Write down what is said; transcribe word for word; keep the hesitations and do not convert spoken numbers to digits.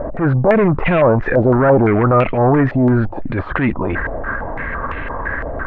His budding talents as a writer were not always used discreetly.